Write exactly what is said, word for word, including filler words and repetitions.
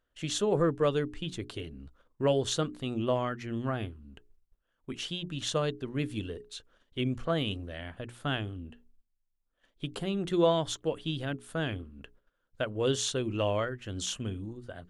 She saw her brother Peterkin roll something large and round, which he beside the rivulet, in playing there, had found. He came to ask what he had found, that was so large and smooth, and